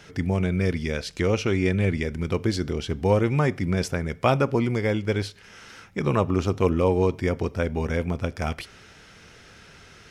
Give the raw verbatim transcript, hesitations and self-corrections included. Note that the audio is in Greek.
τιμών ενέργειας και όσο η ενέργεια αντιμετωπίζεται ως εμπόρευμα, οι τιμές θα είναι πάντα πολύ μεγαλύτερες για τον απλούστατο λόγο ότι από τα εμπορεύματα κάποιοι